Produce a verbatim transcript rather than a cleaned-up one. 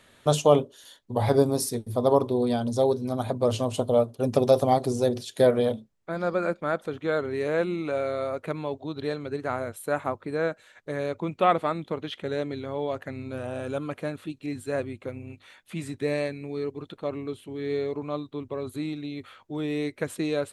اشول وبحب ميسي، فده برضو يعني زود ان انا احب برشلونه بشكل اكبر. انت بدات معاك ازاي بتشجيع الريال؟ انا بدات معايا بتشجيع الريال، آه، كان موجود ريال مدريد على الساحه وكده. آه، كنت اعرف عنه طرطيش كلام، اللي هو كان آه، لما كان في الجيل الذهبي كان في زيدان وروبرتو كارلوس ورونالدو البرازيلي وكاسياس